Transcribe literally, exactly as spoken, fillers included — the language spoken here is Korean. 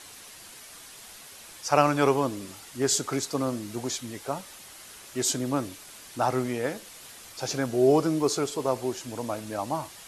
사랑하는 여러분, 예수 그리스도는 누구십니까? 예수님은 나를 위해 자신의 모든 것을 쏟아부으심으로 말미암아